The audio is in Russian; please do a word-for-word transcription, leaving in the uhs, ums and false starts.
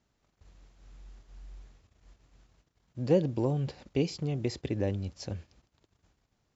dead blonde песня бесприданница